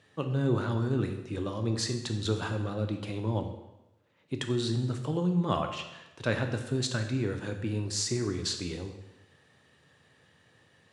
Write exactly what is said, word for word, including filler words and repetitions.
I don't know how early the alarming symptoms of her malady came on. It was in the following March that I had the first idea of her being seriously ill.